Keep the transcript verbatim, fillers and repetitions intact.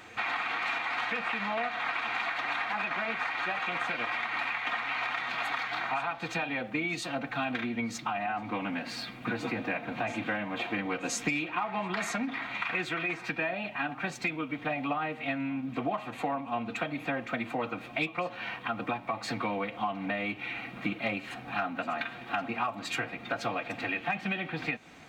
fifty more, and the great Jet Sitter. I have to tell you, these are the kind of evenings I am going to miss. Christy and Declan, thank you very much for being with us. The album Listen is released today, and Christy will be playing live in the Waterford Forum on the twenty-third, twenty-fourth of April, and the Black Box in Galway on May the eighth and the ninth. And the album is terrific. That's all I can tell you. Thanks a million, Christy.